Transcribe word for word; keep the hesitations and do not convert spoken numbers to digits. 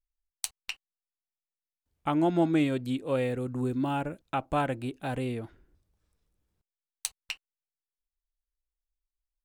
Ang'o momiyo ji ohero dwe mar apar gi ariyo